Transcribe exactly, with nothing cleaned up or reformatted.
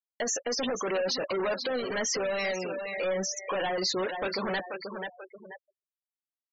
Es, eso es lo curioso. El Webtoon nació en, en Corea del Sur porque es una porque es una porque es una